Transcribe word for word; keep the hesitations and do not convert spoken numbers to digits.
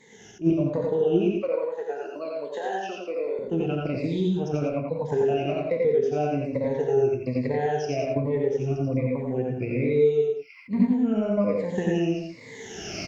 Y nunca pudo ir, pero bueno, se casó con el muchacho, pero tuvieron tres hijos, lograron como salir adelante, pero eso la desgracia, la desgracia, uno de los hijos murió cuando era bebé. No, no, no, no, no,